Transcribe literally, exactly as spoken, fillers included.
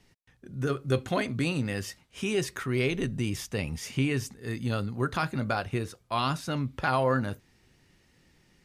The the point being is he has created these things. He is, you know, we're talking about his awesome power and authority.